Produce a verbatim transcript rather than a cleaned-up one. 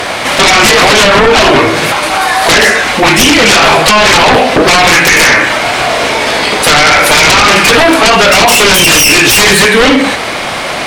طبعا دي هقولها الرول الاول كويس، ودي اللي هحطها اهو واعمل اتجاه. فلما اعمل كده اقدر اوصل الجي زد ويل